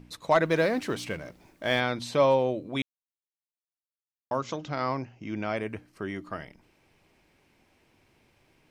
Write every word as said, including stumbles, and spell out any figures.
There's quite a bit of interest in it. And so we Marshalltown United for Ukraine.